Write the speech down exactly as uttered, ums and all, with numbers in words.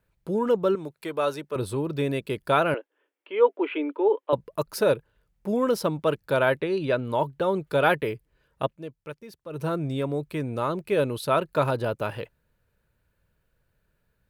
पूर्ण बल मुक्केबाजी पर जोर देने के कारण, कीयोकुशिन को अब अक्सर पूर्ण संपर्क कराटे या नॉकडाउन कराटे, अपने प्रतिस्पर्धा नियमों के नाम के अनुसार कहा जाता है।